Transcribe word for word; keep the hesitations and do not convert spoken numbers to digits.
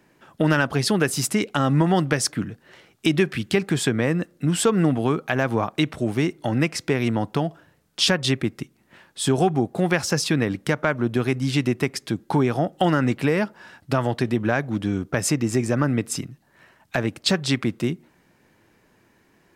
On a l'impression d'assister à un moment de bascule. Et depuis quelques semaines, nous sommes nombreux à l'avoir éprouvé en expérimentant ChatGPT. Ce robot conversationnel capable de rédiger des textes cohérents en un éclair, d'inventer des blagues ou de passer des examens de médecine. Avec ChatGPT,